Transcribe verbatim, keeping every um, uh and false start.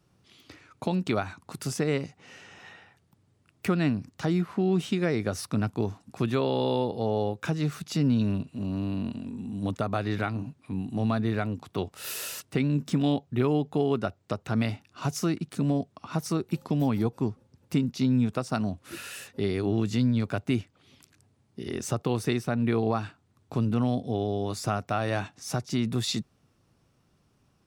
今季は靴製、去年台風被害が少なく苦情火事不知人、うん、もたばりランもまりランクと天気も良好だったため発育も発育もよくティンチンユタサの、えー、ウージンユカティ、えー、砂糖生産量は今度のサーターやサチドシ